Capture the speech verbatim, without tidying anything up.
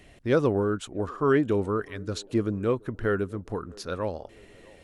The other words were hurried over and thus given no comparative importance at all.